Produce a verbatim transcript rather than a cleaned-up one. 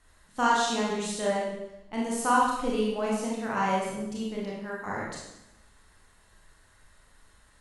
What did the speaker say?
thought she understood, and the soft pity moistened her eyes and deepened in her heart.